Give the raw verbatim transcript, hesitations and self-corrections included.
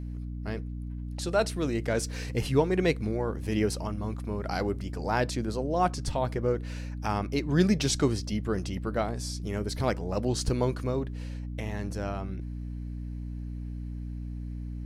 right? So that's really it, guys. If you want me to make more videos on monk mode, I would be glad to. There's a lot to talk about. Um, it really just goes deeper and deeper, guys. You know, there's kind of like levels to monk mode, and um,